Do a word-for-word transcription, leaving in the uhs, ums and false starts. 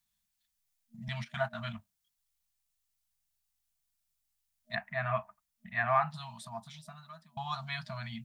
دي مشكلة هتقابله. يع يعني هو يعني هو عنده سبعتاشر سنة دلوقتي وهو مية وتمانين.